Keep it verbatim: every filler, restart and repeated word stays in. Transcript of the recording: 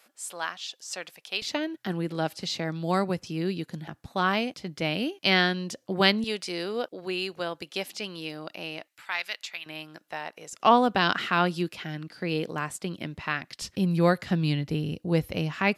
slash certification. And we'd love to share more with you. You can apply today. And when you do, we will be gifting you a private training that is all about how you can create lasting impact in your community with a high